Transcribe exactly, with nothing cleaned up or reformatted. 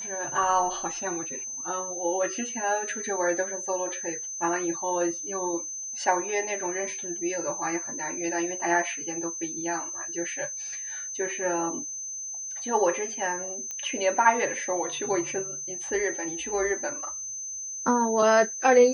是啊，我好羡慕这种。嗯，我我之前出去玩都是 solo trip， 完了以后又想约那种认识的驴友的话也很难约到，因为大家时间都不一样嘛。就是就是就我之前去年八月的时候，我去过一次一次日本。你去过日本吗？嗯，我二零